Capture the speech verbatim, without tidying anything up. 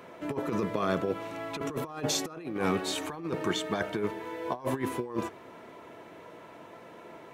book of the Bible to provide study notes from the perspective of Reformed